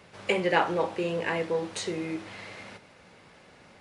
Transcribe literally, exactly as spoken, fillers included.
ended up not being able to